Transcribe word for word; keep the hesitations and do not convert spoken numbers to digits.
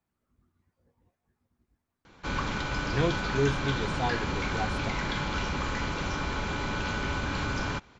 Note closely the size of the gas tank.